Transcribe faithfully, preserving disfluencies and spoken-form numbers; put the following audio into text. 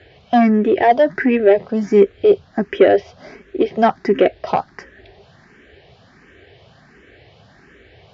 And the other prerequisite, it appears, is not to get caught.